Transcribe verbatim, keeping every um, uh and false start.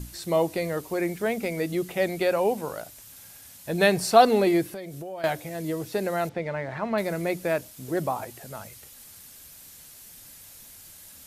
smoking or quitting drinking that you can get over it. And then suddenly you think, boy, I can't. You're sitting around thinking, how am I going to make that ribeye tonight?